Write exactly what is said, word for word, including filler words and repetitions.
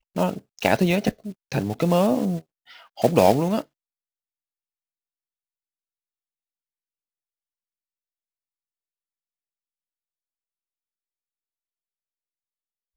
Nó cả thế giới chắc thành một cái mớ hỗn độn luôn á.